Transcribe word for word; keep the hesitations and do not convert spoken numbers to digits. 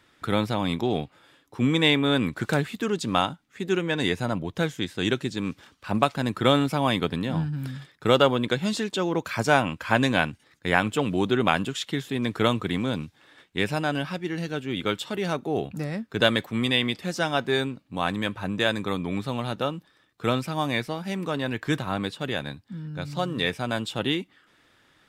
그런 상황이고 국민의힘은 그 칼 휘두르지 마. 휘두르면 예산안 못할 수 있어. 이렇게 지금 반박하는 그런 상황이거든요. 음흠. 그러다 보니까 현실적으로 가장 가능한 양쪽 모두를 만족시킬 수 있는 그런 그림은 예산안을 합의를 해가지고 이걸 처리하고 네. 그다음에 국민의힘이 퇴장하든 뭐 아니면 반대하는 그런 농성을 하던 그런 상황에서 해임 건의안을 그 다음에 처리하는 음. 그러니까 선 예산안 처리